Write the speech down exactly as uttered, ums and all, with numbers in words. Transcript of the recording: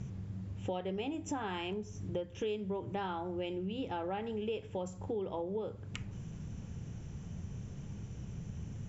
For the many times the train broke down when we are running late for school or work.